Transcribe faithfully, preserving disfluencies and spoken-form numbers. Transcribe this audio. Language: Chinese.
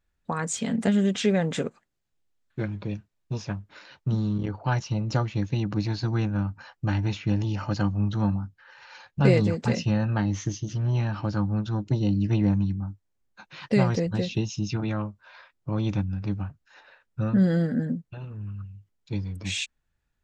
花钱，但是是志愿者。对对，你想，你花钱交学费不就是为了买个学历好找工作吗？那你花对对对钱买实习经验好找工作，不也一个原理吗？那为什对对对，么学习就要高一等呢？对吧？嗯嗯嗯嗯，嗯，对对对。是。